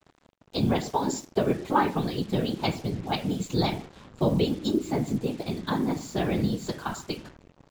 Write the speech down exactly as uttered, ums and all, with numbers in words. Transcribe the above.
In response, the reply from the eatery has been widely slammed for being insensitive and unnecessarily sarcastic.